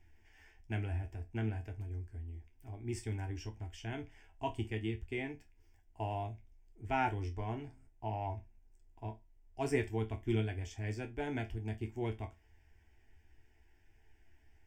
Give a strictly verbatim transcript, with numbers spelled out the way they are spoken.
nem lehetett, nem lehetett nagyon könnyű. A misszionáriusoknak sem, akik egyébként a városban a, a, azért voltak különleges helyzetben, mert hogy nekik voltak